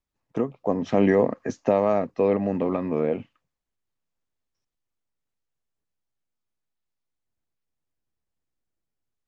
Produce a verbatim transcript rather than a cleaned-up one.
Creo que cuando salió estaba todo el mundo hablando de él.